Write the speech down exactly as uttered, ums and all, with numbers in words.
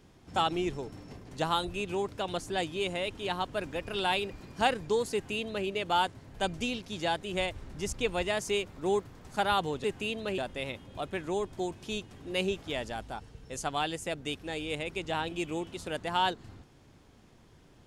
तामीर हो। जहांगीर रोड का मसला ये है कि यहाँ पर गटर लाइन हर दो से तीन महीने बाद तब्दील की जाती है, जिसके वजह से रोड ख़राब हो जाते तीन महीने जाते हैं और फिर रोड को ठीक नहीं किया जाता। इस हवाले से अब देखना ये है कि जहांगीर रोड की सूरत हाल